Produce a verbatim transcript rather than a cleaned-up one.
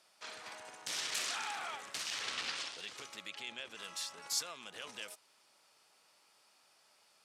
But it quickly became evident that some had held their